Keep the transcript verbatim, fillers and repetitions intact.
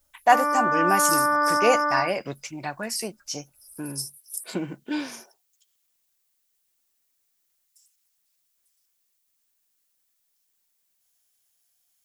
따뜻한 물 마시는 거. 그게 나의 루틴이라고 할 수 있지. 음.